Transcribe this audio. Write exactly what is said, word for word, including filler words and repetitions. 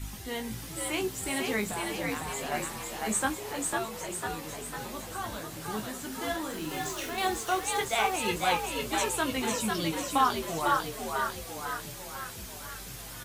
Safe sanitary bathroom access is something that folks with color, with disabilities, trans folks today, like, this is something that's usually fought for.